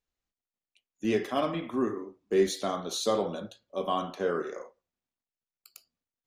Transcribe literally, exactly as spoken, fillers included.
The economy grew based on the settlement of Ontario.